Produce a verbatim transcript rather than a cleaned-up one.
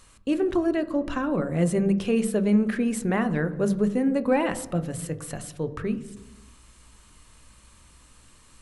Even political power, as in the case of Increase Mather, was within the grasp of a successful priest.